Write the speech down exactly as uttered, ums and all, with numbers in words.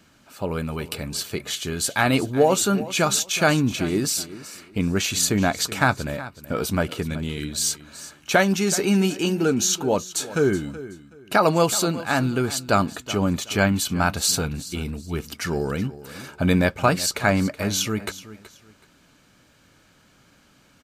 following the weekend's fixtures, and it wasn't just changes in Rishi Sunak's cabinet that was making the news. Changes in the England squad too. Callum Wilson and Lewis Dunk joined James Maddison in withdrawing, and in their place came Ezri